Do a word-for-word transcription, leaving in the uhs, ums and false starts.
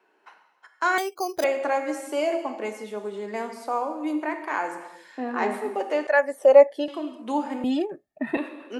Aí comprei o travesseiro, comprei esse jogo de lençol, vim pra casa. Uhum. Aí fui, botei o travesseiro aqui, dormi